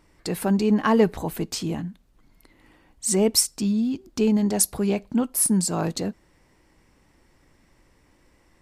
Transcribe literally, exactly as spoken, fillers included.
von denen alle profitieren. Selbst die, denen das Projekt nutzen sollte.